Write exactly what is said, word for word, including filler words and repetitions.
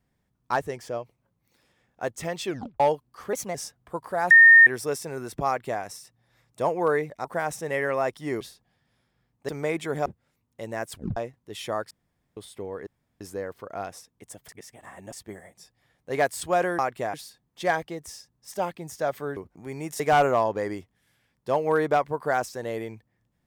I think so. Attention, all Christmas procrastinators listening to this podcast. Don't worry, I'm a procrastinator like you. That's a major help, and that's why the Sharks store is there for us. It's a fucking experience. They got sweaters, podcasts, jackets, stocking stuffers. We need. They got it all, baby. Don't worry about procrastinating.